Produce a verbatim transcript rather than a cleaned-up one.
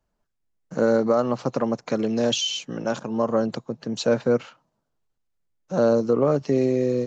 أه بقالنا فترة ما اتكلمناش من آخر مرة أنت كنت مسافر. أه دلوقتي